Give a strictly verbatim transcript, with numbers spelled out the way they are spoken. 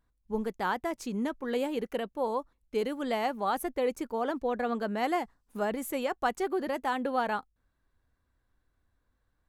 உங்க தாத்தா சின்னப் புள்ளையா இருக்கறப்போ, தெருவுல வாசத் தெளிச்சு கோலம் போட்றவங்க மேல வரிசையா பச்சை குதிரை தாண்டுவாராம்.